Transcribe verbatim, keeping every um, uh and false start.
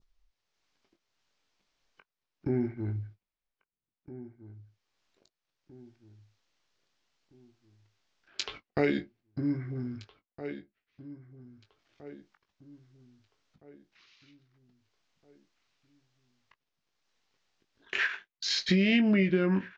Ujú, ujú, ujú, ujú. Ay, ujú, ay, ujú, ay, ujú, ay, ujú, ay, ujú. Sí, mira.